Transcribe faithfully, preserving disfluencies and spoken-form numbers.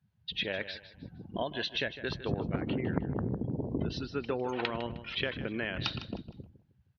checks. I'll just check this door back here. This is the door where I'll check the nest.